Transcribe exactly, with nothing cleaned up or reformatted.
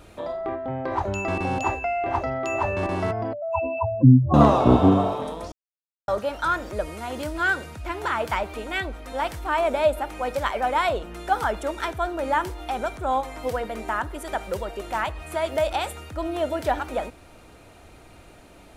Game On lụm ngay deal ngon. Thắng bại tại kỹ năng Black Friday Day sắp quay trở lại rồi đây. Cơ hội trúng iPhone mười lăm, AirPods Pro, Huawei Band tám khi sưu tập đủ bộ chữ cái C B S cùng nhiều vui trò hấp dẫn.